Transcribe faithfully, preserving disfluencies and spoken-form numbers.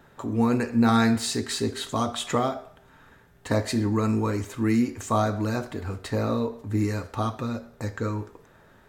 one nine six six Foxtrot. Taxi to runway three five left at Hotel via Papa Echo